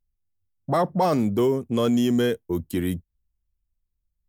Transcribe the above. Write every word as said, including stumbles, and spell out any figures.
Kpakpando nọ n'ime okirikiri